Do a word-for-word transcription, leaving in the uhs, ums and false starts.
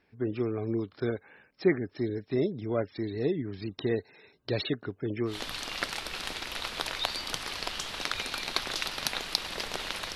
本就让路的这个这个点以外，这些有一些也是个本就。